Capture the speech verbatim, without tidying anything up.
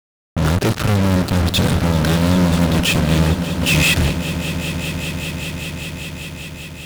Na tych fragmentach chciałem